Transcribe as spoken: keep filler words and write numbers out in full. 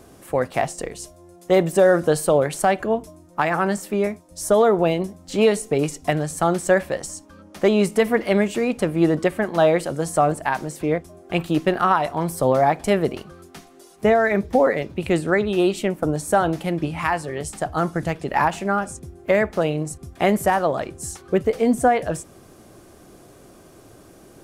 forecasters. They observe the solar cycle, ionosphere, solar wind, geospace, and the sun's surface. They use different imagery to view the different layers of the sun's atmosphere and keep an eye on solar activity. They are important because radiation from the sun can be hazardous to unprotected astronauts, airplanes, and satellites. With the insight of